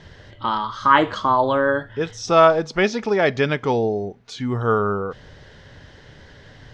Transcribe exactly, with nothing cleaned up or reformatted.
uh, high collar. It's uh, it's basically identical to her